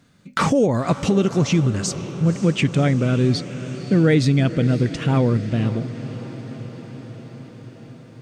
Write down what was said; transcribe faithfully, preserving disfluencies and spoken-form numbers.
core of political humanism. What, what you're talking about is they're raising up another Tower of Babel.